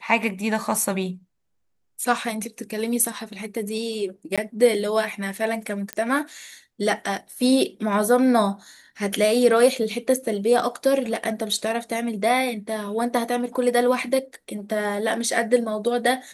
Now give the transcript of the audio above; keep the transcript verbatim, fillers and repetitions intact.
حاجة جديدة خاصة بيه. صح، انتي بتتكلمي صح في الحتة دي بجد، اللي هو احنا فعلا كمجتمع، لا، في معظمنا هتلاقيه رايح للحتة السلبية اكتر. لا انت مش هتعرف تعمل ده، انت هو انت هتعمل كل ده لوحدك؟ انت لا مش قد الموضوع ده.